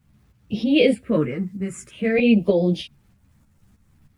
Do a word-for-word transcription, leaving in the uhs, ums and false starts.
he is quoted, this Terry Goldstein,